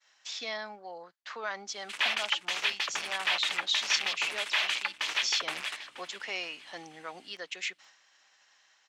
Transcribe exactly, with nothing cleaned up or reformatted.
天，我突然间碰到什么危机啊，还是什么事情，我需要急需一笔钱，我就可以很容易的就去